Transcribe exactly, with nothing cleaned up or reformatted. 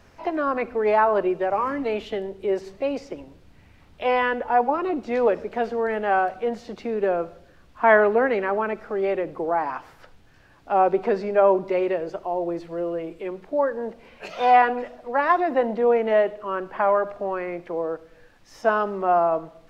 economic reality that our nation is facing. And I want to do it because we're in an institute of higher learning. I want to create a graph uh, because, you know, data is always really important. And rather than doing it on PowerPoint or some uh,